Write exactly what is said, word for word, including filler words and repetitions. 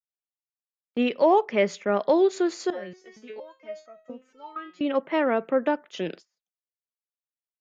The orchestra also serves as the orchestra for Florentine Opera productions.